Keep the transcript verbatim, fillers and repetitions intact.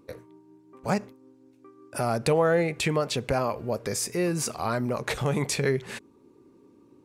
What? Uh, don't worry too much about what this is. I'm not going to.